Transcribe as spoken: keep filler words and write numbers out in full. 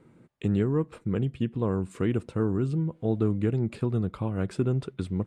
In Europe, many people are afraid of terrorism, although getting killed in a car accident is much